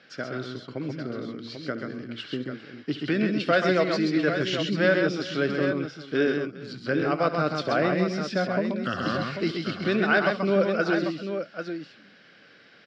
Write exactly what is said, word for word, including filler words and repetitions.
Ist ja alles so kommt, ich kann gar nicht spielen. Ich bin, ich weiß nicht, ob sie wieder verschieben werden, das ist vielleicht, äh, wenn Avatar zwei nächstes Jahr kommt. Ich, ich bin einfach nur, also ich, also ich